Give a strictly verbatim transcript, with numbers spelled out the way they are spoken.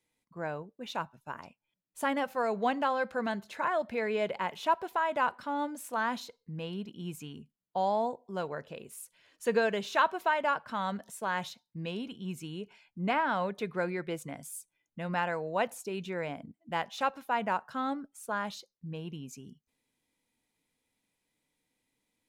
grow with Shopify. Sign up for a one dollar per month trial period at shopify.com slash made easy, all lowercase. So go to shopify.com slash made easy now to grow your business, no matter what stage you're in. That's shopify.com slash made easy.